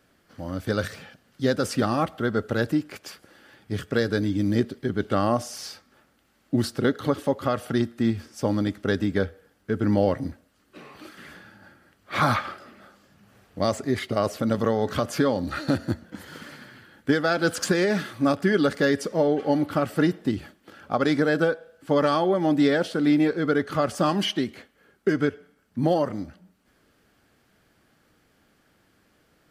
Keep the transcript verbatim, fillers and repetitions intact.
Wo man vielleicht jedes Jahr darüber predigt. Ich predige nicht über das ausdrücklich von Karfreitag, sondern ich predige über morgen. Ha! Was ist das für eine Provokation? Ihr werdet es sehen, natürlich geht es auch um Karfreitag. Aber ich rede vor allem und in erster Linie über den Karsamstag, über morgen.